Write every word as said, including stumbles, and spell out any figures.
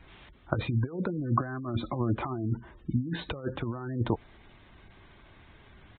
As you build on your grammars over time, you start to run into